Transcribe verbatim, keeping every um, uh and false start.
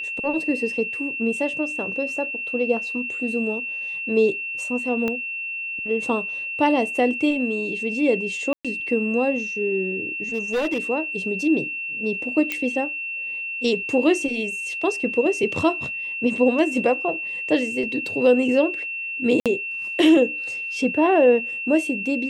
Je pense que ce serait tout. Mais ça, je pense que c'est un peu ça pour tous les garçons, plus ou moins. Mais sincèrement, le- enfin, pas la saleté, mais je veux dire, il y a des choses que moi, je, je vois des fois et je me dis, mais, mais pourquoi tu fais ça? Et pour eux, c'est, je pense que pour eux, c'est propre. Mais pour moi, c'est pas propre. Attends, j'essaie de trouver un exemple. Mais je sais pas, euh, moi, c'est débile.